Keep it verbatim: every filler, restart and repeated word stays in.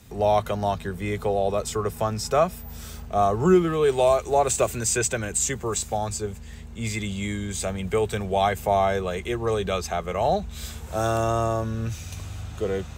lock, unlock your vehicle, all that sort of fun stuff. Uh, really, really a lot, lot of stuff in the system, and it's super responsive, easy to use. I mean, built-in Wi-Fi, like it really does have it all. Um, go to